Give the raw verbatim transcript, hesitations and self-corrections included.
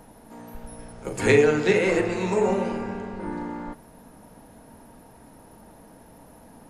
A pale leaden moon